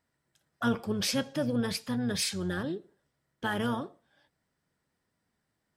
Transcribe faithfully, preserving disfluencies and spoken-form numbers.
El concepte d'un estat nacional, però.